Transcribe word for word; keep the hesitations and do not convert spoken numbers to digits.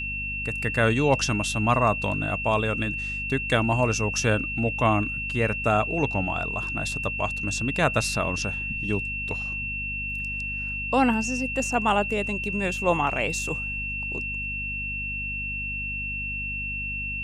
ketkä käy juoksemassa maratoneja paljon, niin tykkää mahdollisuuksien mukaan kiertää ulkomailla näissä tapahtumissa. Mikä tässä on se juttu? Onhan se sitten samalla tietenkin myös lomareissu.